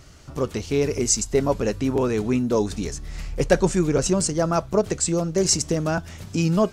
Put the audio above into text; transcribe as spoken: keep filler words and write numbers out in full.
proteger el sistema operativo de Windows diez. Esta configuración se llama protección del sistema y no